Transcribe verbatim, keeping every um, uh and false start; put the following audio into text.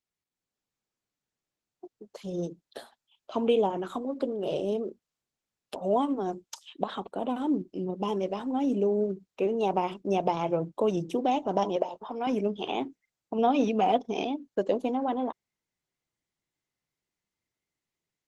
Thì không đi làm là không có kinh nghiệm. Ủa mà bà học cỡ đó mà ba mẹ bà không nói gì luôn, kiểu nhà bà nhà bà rồi cô dì chú bác là ba mẹ bà cũng không nói gì luôn hả? Không nói gì với bà hết hả? Tôi tưởng phải nói qua nói lại.